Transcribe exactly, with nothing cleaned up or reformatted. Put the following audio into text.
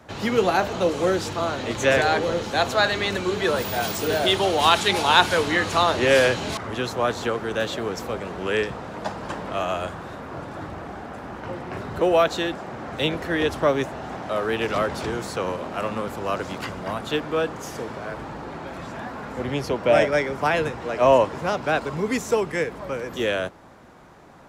He would laugh at the worst time. Exactly. exactly. That's why they made the movie like that. So yeah. that people watching laugh at weird times. Yeah. We just watched Joker. That shit was fucking lit. Uh, go watch it. In Korea, it's probably uh, rated R too, so I don't know if a lot of you can watch it, but it's so bad. What do you mean so bad? Like, like violent. Like, oh. It's not bad. The movie's so good, but it's... Yeah.